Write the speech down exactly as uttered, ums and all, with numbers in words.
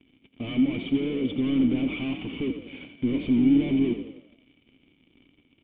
Um, I swear it was grown about half a foot. We've got some lovely